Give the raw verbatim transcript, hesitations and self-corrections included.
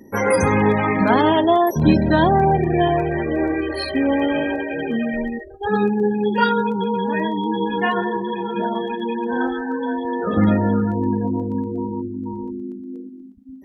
ma la chitarra